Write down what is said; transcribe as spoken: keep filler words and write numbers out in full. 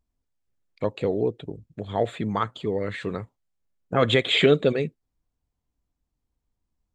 Qual que é o outro? O Ralph Macchio, eu acho, né? Ah, o Jack Chan também.